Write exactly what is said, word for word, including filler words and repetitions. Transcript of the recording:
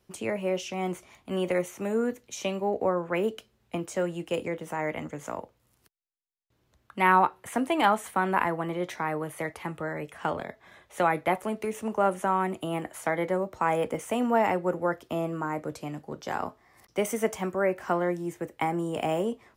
to your hair strands and either smooth, shingle, or rake until you get your desired end result. Now, something else fun that I wanted to try was their temporary color. So I definitely threw some gloves on and started to apply it the same way I would work in my botanical gel. This is a temporary color used with M E A,